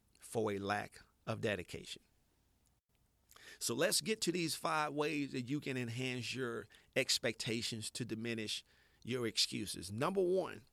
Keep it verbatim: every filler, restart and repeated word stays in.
for a lack of dedication. So let's get to these five ways that you can enhance your expectations to diminish your excuses. Number one,